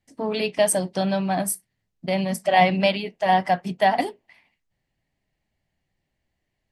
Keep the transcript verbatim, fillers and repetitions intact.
públicas autónomas de nuestra emérita capital.